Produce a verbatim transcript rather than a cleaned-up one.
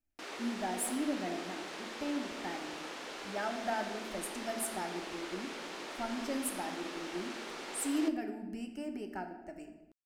ಈಗ ಸೀರೆಗಳನ್ನು ಉಟ್ಟೇ ಉಡ್ತಾರೆ. ಯಾವುದಾದ್ರೂ ಫೆಸ್ಟಿವಲ್ಸ್ಗಾಗಿರ್ಬೋದು, ಫಂಕ್ಷನ್ಸ್ಗಾಗಿರ್ಬೋದು ಸೀರೆಗಳು ಬೇಕೇ ಬೇಕಾಗುತ್ತವೆ.